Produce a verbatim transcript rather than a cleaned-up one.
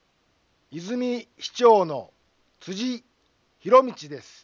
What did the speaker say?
泉市長の辻博道です。